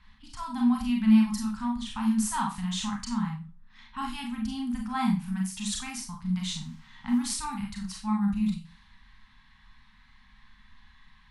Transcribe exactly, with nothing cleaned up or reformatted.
He told them what he had been able to accomplish by himself in a short time, how he had redeemed the glen from its disgraceful condition and restored it to its former beauty.